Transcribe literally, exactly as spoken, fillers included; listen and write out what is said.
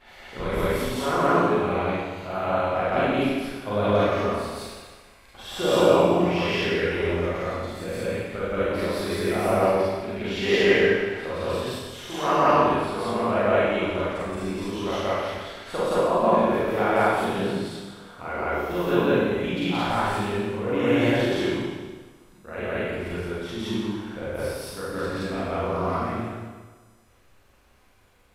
It's surrounded by, uh, by eight electrons. So we share the electrons, you say, but, but we also say out to be shared. So it's just surrounded, so surrounded by eight electrons in these little structures. So, so above it, we have oxygens. I, I will fill in each oxygen already has two, right? Right? Because the two that's represented by the line.